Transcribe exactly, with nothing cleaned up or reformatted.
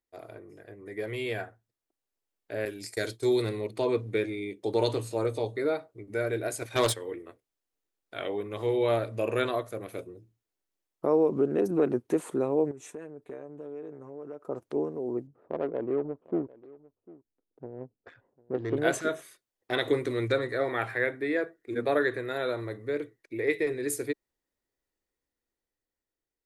ان إن جميع الكرتون المرتبط بالقدرات الخارقة وكده ده للأسف هوس عقولنا، أو إن هو ضرنا أكتر ما فادنا. هو بالنسبة للطفل هو مش فاهم الكلام ده غير ان هو ده كرتون وبيتفرج عليه ومبسوط. تمام. بس ممكن. للأسف أنا كنت مندمج أوي مع الحاجات ديت لدرجة إن أنا لما كبرت لقيت إن لسه في